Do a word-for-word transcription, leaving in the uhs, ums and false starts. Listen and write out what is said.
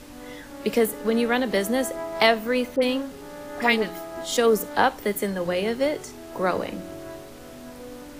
Because when you run a business, everything kind of shows up that's in the way of it growing.